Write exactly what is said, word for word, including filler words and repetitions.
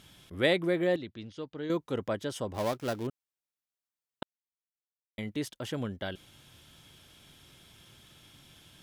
वेगवेगळ्या लिपींचो प्रयोग करपाच्या सभावाक लागून सायण्टिस्ट अशें म्हण्टाले.